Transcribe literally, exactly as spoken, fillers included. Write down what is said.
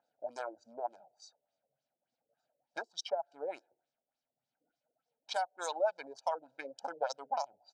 when there was none else. This is chapter eight. Chapter eleven, his heart is being turned to other gods.